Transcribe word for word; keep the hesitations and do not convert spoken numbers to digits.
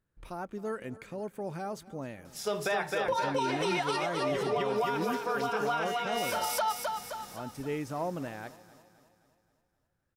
Popular and colorful houseplants. Some back back. You watch first and last. On today's almanac,